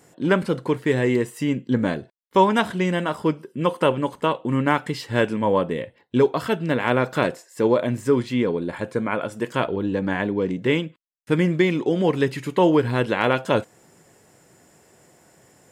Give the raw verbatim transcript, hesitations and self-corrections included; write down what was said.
لم تذكر فيها ياسين المال. فهنا خلينا نأخذ نقطة بنقطة ونناقش هذه المواضيع. لو أخذنا العلاقات سواء الزوجية ولا حتى مع الأصدقاء ولا مع الوالدين، فمن بين الأمور التي تطور هذه العلاقات